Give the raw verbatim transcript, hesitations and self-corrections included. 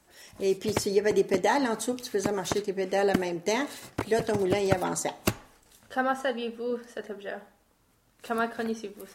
Et puis, il y avait des pédales en dessous, puis tu faisais marcher tes pédales en même temps. Puis là, ton moulin, il avançait. Comment saviez-vous cet objet? Comment connaissez-vous